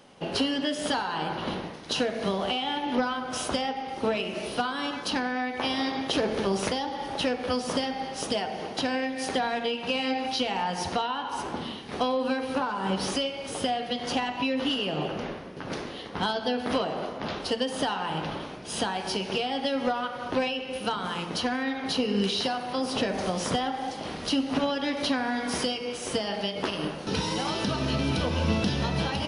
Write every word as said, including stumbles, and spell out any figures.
To the side, triple and rock step, great fine turn and triple step, triple step, step, turn, start again, jazz box, over five, six, seven, tap your heel, other foot to the side, side together, rock, grapevine, turn, two shuffles, triple step, two quarter turn, six, seven, eight.